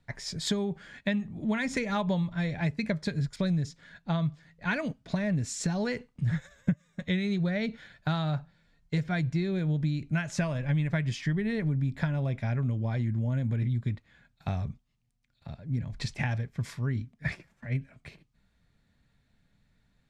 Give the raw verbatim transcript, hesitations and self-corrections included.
So, and when I say album, I, I think I've t- explained this. Um, I don't plan to sell it in any way. Uh, if I do, it will be not sell it. I mean, if I distribute it, it would be kind of like, I don't know why you'd want it, but if you could, uh, uh, you know, just have it for free, right? Okay.